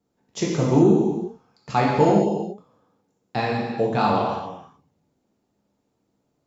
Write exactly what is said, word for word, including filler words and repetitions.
Chikabu, Taipo, and Ogawa.